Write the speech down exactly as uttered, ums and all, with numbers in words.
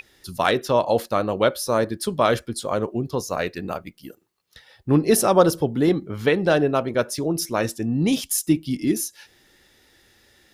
weiter auf deiner Webseite zum Beispiel zu einer Unterseite navigieren. Nun ist aber das Problem, wenn deine Navigationsleiste nicht sticky ist,